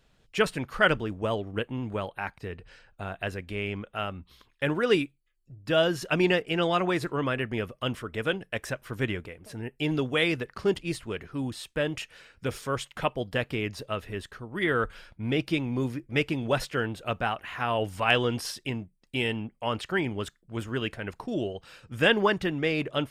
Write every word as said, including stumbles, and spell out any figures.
just incredibly well written, well acted uh, as a game, um, and really does, I mean, in a lot of ways it reminded me of Unforgiven, except for video games. And in the way that Clint Eastwood, who spent the first couple decades of his career making movie, making Westerns about how violence in in on screen was was really kind of cool, then went and made